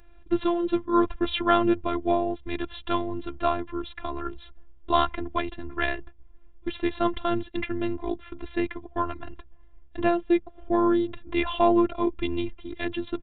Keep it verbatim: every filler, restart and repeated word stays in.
The zones of earth were surrounded by walls made of stones of diverse colors, black and white and red, which they sometimes intermingled for the sake of ornament, and as they quarried, they hollowed out beneath the edges of